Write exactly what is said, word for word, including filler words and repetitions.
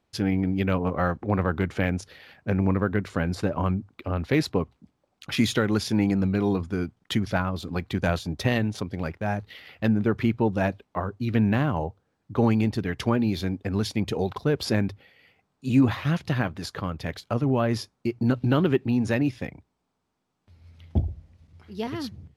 listening, and you know, our one of our good fans and one of our good friends that on on Facebook, she started listening in the middle of the two thousand, like two thousand ten, something like that. And then there are people that are even now going into their twenties and, and listening to old clips. And you have to have this context. Otherwise, it, n- none of it means anything. Yeah. It's,